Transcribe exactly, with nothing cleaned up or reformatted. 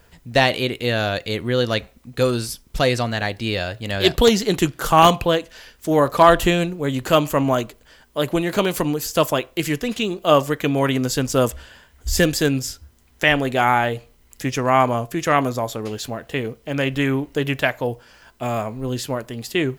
that it uh, it really like goes plays on that idea, you know. It plays into complex for a cartoon where you come from like like when you're coming from stuff like if you're thinking of Rick and Morty in the sense of Simpsons, Family Guy, Futurama. Futurama is also really smart too, and they do they do tackle um, really smart things too.